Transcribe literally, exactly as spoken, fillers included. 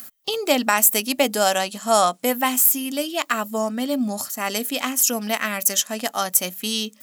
این دلبستگی به دارایی‌ها به وسیله عوامل مختلفی از جمله ارزش‌های عاطفی،